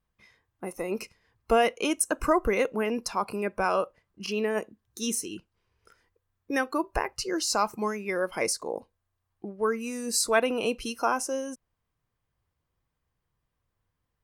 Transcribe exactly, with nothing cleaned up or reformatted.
I think, but it's appropriate when talking about Gina Giese. Now go back to your sophomore year of high school. Were you sweating A P classes?